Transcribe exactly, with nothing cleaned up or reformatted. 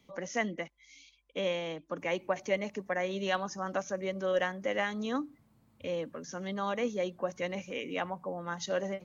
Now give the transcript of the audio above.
presente, eh, porque hay cuestiones que por ahí, digamos, se van resolviendo durante el año, eh, porque son menores, y hay cuestiones, eh, digamos, como mayores de